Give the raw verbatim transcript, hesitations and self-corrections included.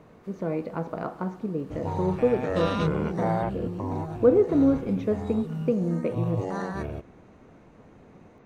I'm sorry to ask, but I'll ask you later. So we'll go with the first one. Okay. What is the most interesting thing that you have